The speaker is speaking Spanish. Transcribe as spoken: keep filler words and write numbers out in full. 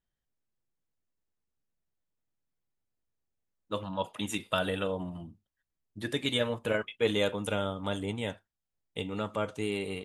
Los mobs principales, los... Yo te quería mostrar mi pelea contra Malenia. En una parte